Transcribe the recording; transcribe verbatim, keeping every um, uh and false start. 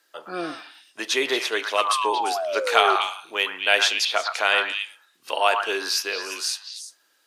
Mm. The G D three Club Sport was the car when Nations Cup came. Vipers, there was